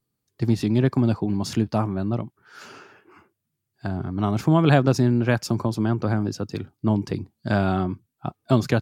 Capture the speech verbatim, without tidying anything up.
Det finns ju ingen rekommendation om att sluta använda dem. Uh, men annars får man väl hävda sin rätt som konsument och hänvisa till någonting. Uh, jag önskar att